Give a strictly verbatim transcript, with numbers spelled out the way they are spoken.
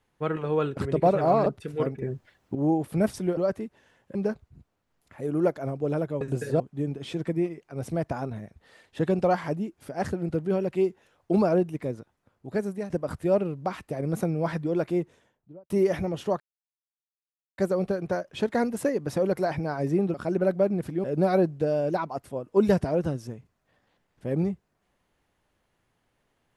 اختبار اللي هو الكوميونيكيشن اختبار، او اه التيم ورك فانت، يعني. وفي نفس الوقت ده هيقولوا لك، انا بقولها لك اهو ازاي بالظبط، بقى؟ دي الشركه دي انا سمعت عنها يعني. الشركه انت رايحها دي في اخر الانترفيو هيقول لك ايه، قوم اعرض لي كذا وكذا. دي هتبقى اختيار بحت يعني. مثلا واحد يقول لك ايه، دلوقتي احنا مشروع كذا، وانت انت شركه هندسيه، بس هيقول لك لا احنا عايزين دل- خلي بالك بقى ان في اليوم نعرض آه، لعب اطفال، قول لي هتعرضها ازاي. فاهمني؟